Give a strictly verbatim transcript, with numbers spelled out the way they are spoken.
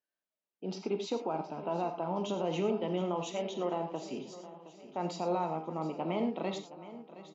Inscripció quarta, de data onze de juny de mil nou-cents noranta-sis. Cancel·lada econòmicament, resta